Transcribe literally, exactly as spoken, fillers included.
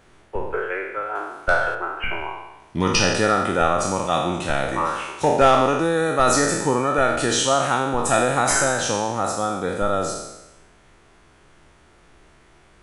متشکرم که دعوت ما رو قبول کردید. خب در مورد وضعیت کرونا در کشور همه مطلع هستن، شما حتما بهتر از